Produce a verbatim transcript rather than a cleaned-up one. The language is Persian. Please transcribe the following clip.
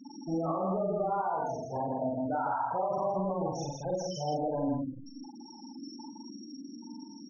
این آنجا وضع کردن و احکام آن را مشخص کردن